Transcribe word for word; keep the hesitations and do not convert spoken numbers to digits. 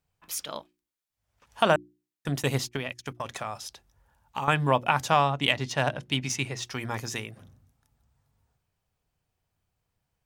App Store. Hello, welcome to the History Extra podcast. I'm Rob Attar, the editor of B B C History magazine.